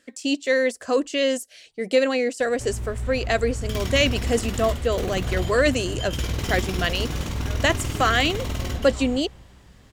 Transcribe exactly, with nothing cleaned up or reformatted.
teachers, coaches, you're giving away your services for free every single day because you don't feel like you're worthy of charging money. That's fine, but you need